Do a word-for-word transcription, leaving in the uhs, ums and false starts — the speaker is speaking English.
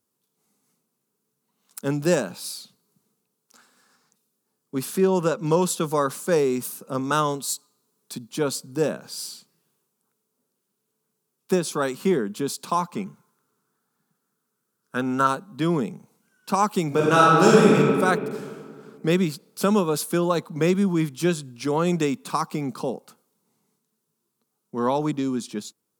And this, we feel that most of our faith amounts to just this. This right here, just talking and not doing. Talking but not living. In fact, maybe some of us feel like maybe we've just joined a talking cult where all we do is just